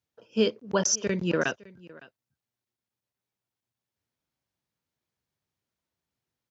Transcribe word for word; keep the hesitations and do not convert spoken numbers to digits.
hit Western Europe.